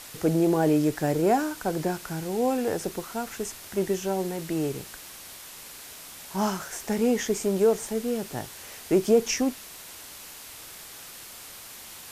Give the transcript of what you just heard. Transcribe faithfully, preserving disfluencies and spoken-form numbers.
Поднимали якоря, когда король, запыхавшись, прибежал на берег. «Ах, старейший сеньор совета, ведь я чуть